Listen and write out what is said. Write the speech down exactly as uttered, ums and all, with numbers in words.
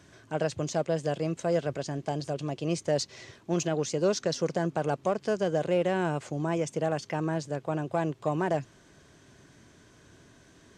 Els responsables de Renfe i els representants dels maquinistes, uns negociadors que surten per la porta de darrere a fumar i a estirar les cames de quan en quan, com ara.